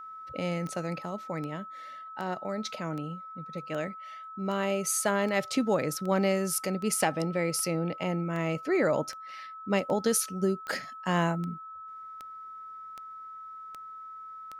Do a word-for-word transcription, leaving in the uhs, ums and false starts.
in Southern California, uh, Orange County in particular. My son, I have two boys. One is going to be seven very soon, and my three-year-old. My oldest, Luke, um,